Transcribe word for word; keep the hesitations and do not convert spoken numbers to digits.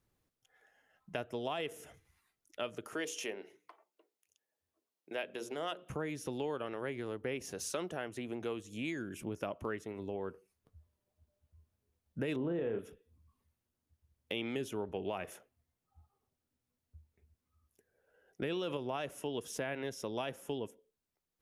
that the life of the Christian that does not praise the Lord on a regular basis, sometimes even goes years without praising the Lord, they live a miserable life. They live a life full of sadness, a life full of